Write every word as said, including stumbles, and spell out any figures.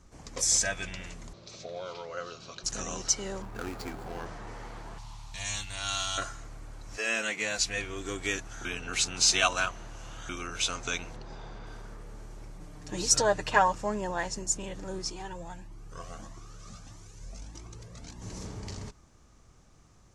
seven form or whatever the fuck it's called. W two. W two form. And, uh, then I guess maybe we'll go get Anderson Seattle out or something. Well, you so. still have a California license, needed a Louisiana one. Uh-huh.